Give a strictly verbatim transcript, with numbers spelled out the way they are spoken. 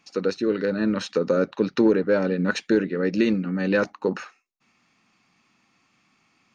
aastast julgen ennustada, et kultuuri pealinnaks pürgivaid linnu meil jätkub.